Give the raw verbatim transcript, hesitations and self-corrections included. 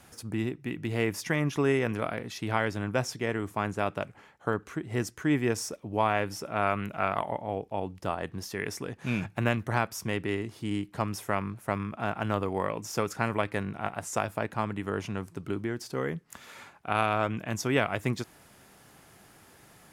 be, be, behaves strangely, and she hires an investigator who finds out that her pre- his previous wives um, uh, all, all died mysteriously, mm. and then perhaps maybe he comes from from uh, another world. So it's kind of like an, a sci-fi comedy version of the Bluebeard story, um, and so yeah, I think just.